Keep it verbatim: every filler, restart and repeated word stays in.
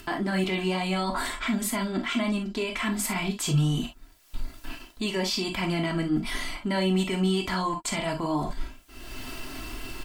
너희를 위하여 항상 하나님께 감사할지니 이것이 당연함은 너희 믿음이 더욱 자라고